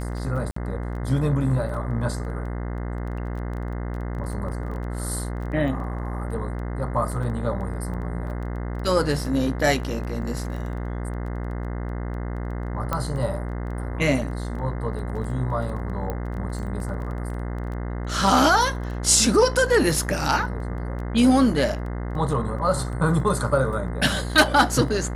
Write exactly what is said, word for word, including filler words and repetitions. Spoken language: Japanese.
知らない人ってじゅうねんぶりに見ましたとか言われて、まあそうなんですけど、うん、あでもやっぱそれ苦い思いですもんね。そうですね、痛い経験ですね。私ね、ええ、仕事でごじゅうまんえんほど持ち逃げされたんですね。はぁ？仕事でですか？日本で？もちろん日本、私日本しか働いたことないんで。そうですか。